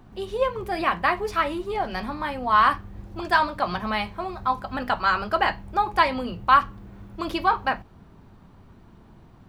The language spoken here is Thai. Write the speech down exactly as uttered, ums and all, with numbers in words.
ไอ้เหี้ยมึงจะอยากได้ผู้ชายเหี้ยแบบนั้นทำไมวะมึงจะเอามันกลับมาทำไมถ้ามึงเอามันกลับมามันก็แบบนอกใจมึงอีกปะมึงคิดว่าแบบ